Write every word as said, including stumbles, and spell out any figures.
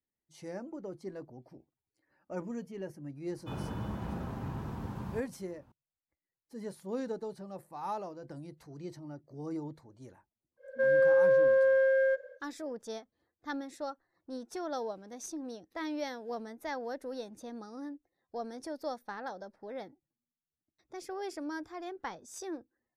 全部都进了国库，而不是进了什么约瑟的死。而且这些所有的都成了法老的，等于土地成了国有土地了。我们看二十五节。二十五节，他们说：“你救了我们的性命，但愿我们在我主眼前蒙恩，我们就做法老的仆人。”但是为什么他连百姓